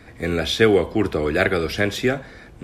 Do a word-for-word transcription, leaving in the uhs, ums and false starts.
En la seva curta o llarga docència